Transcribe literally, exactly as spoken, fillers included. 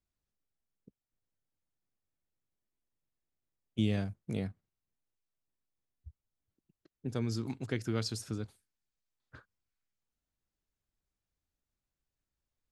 Yeah, yeah. Então, mas o, o que é que tu gostas de fazer?